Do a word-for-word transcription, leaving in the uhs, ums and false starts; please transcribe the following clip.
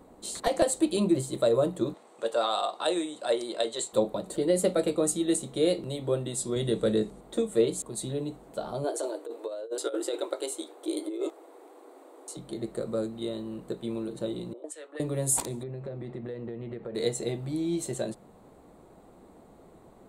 I can speak English if I want to, but uh, I I I just don't want to. Okay, then saya pakai concealer sikit. Ni Born This Way daripada Too Faced. Concealer ni sangat-sangat tebal. Selalu saya akan pakai sikit je. Sikit dekat bahagian tepi mulut saya ni. Saya blend gunakan, gunakan beauty blender ni daripada S A B. Saya